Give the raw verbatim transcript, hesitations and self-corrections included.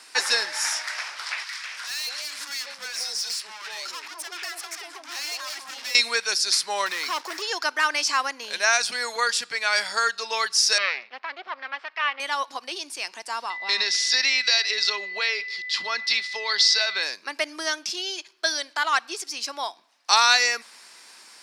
presence. Thank you for your presence this morning. ขอบคุณสำหรับการทรงเป็นของพระเจ้า being with us this morning. ขอบคุณที่อยู่กับเราในเช้าวันนี้ And as we were worshiping, I heard the Lord say, และตอนที่ผมนมัสการนี้เราผมได้ยินเสียงพระเจ้าบอกว่า In a city that is awake twenty-four seven. มันเป็นเมืองที่ตื่นตลอดยี่สิบสี่ชั่วโมง I am